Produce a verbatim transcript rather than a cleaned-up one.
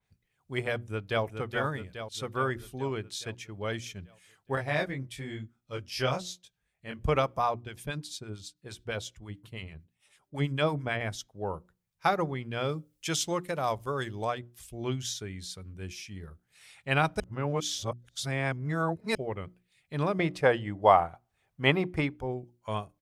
We have the Delta variant. It's a very fluid situation. We're having to adjust and put up our defenses as best we can. We know masks work. How do we know? Just look at our very light flu season this year. And I think it was important. And let me tell you why. Many people uh,